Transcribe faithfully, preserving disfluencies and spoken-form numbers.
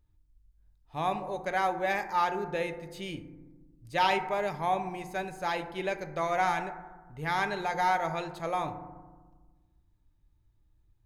हम ओकरा वएह आड़ू दैत छी, जाहिपर हम मिशन साइकिलक दौरान ध्यान लगा रहल छलहुँ।